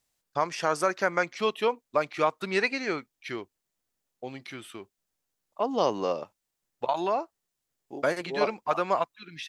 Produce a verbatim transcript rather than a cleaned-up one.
Tam şarjlarken ben Q atıyorum. Lan Q attığım yere geliyor Q. Onun Q'su. Allah Allah. Vallahi. Bu, ben bu gidiyorum adamı atlıyorum